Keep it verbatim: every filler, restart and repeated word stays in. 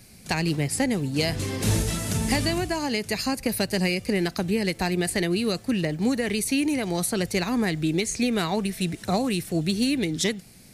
تعليم ثانوية. هذا ودع الاتحاد كافة الهياكل النقابية للتعليم الثانوي وكل المدرسين إلى مواصلة العمل بمثل ما عرفوا به من جد